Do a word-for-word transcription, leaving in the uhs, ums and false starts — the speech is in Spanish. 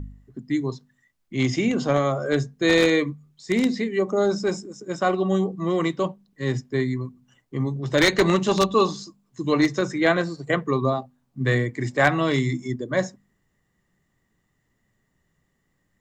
objetivos. Y sí, o sea, este, sí, sí, yo creo que es, es, es algo muy, muy bonito, este, y, y me gustaría que muchos otros futbolistas siguieran esos ejemplos, ¿verdad? De Cristiano y, y de Messi.